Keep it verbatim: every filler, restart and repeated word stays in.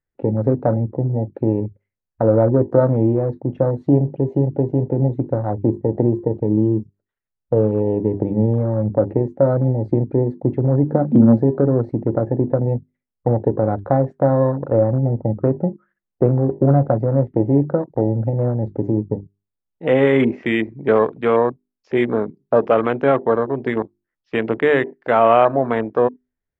que no sé, también como que a lo largo de toda mi vida he escuchado siempre, siempre, siempre música, así esté triste, feliz, eh, deprimido, en cualquier estado de ánimo siempre escucho música y no sé, pero si te pasa a ti también, como que para cada estado de ánimo en concreto, tengo una canción específica o un género en específico. Ey, sí, yo, yo sí, me- totalmente de acuerdo contigo. Siento que cada momento